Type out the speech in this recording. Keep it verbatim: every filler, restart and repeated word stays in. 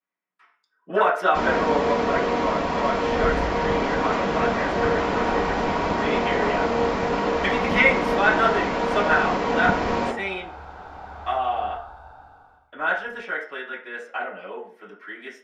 What's up, everyone? Welcome back to the Rock Rock Sharks Premier Hockey Podcast covering your favorite team in the Bay Area. We beat the Kings five nothing somehow. That was insane. Uh, imagine if the Sharks played like this, I don't know, for the previous